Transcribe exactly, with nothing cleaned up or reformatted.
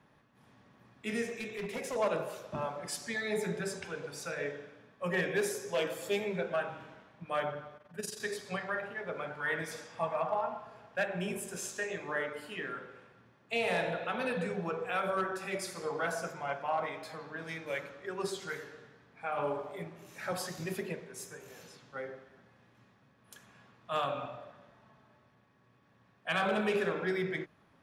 it is it, it takes a lot of um, experience and discipline to say, okay, this like thing that my my this fixed point right here that my brain is hung up on, that needs to stay right here. And I'm going to do whatever it takes for the rest of my body to really like illustrate how in, how significant this thing is, right? Um, and I'm going to make it a really big